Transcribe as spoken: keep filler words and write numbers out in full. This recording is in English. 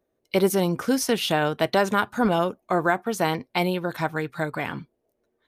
It is an inclusive show that does not promote or represent any recovery program.